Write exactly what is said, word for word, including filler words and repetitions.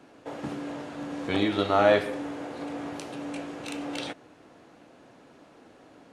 Gonna use a knife.